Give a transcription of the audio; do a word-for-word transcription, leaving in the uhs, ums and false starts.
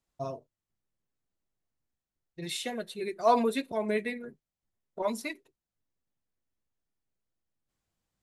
हाँ, दृश्यम अच्छी लगी और मुझे कॉमेडी में कौन सी।